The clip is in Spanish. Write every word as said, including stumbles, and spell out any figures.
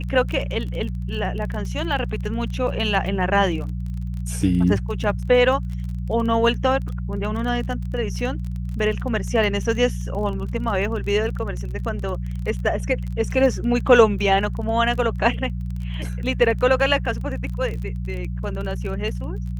creo que el, el, la, la canción la repiten mucho en la, en la radio, sí. No se escucha, pero o no he vuelto a ver, porque un día uno no ve tanta televisión, ver el comercial, en estos días, o la última vez, o el video del comercial de cuando está, es que es que es muy colombiano, ¿cómo van a colocar? Literal, colocan la caso hipotético de, de, de cuando nació Jesús,